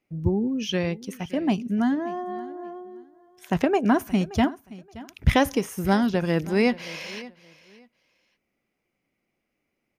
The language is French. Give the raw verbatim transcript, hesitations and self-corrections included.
Bouge, heu, que ça fait maintenant ça fait maintenant cinq ans, presque six ans, je devrais dire.